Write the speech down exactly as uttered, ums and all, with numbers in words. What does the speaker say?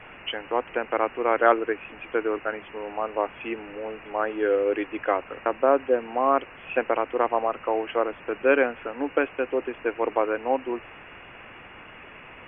accentuat, temperatura real resimțită de organismul uman va fi mult mai ridicată. Abia de marți, temperatura va marca o ușoară scădere, însă nu peste tot, este vorba de nodul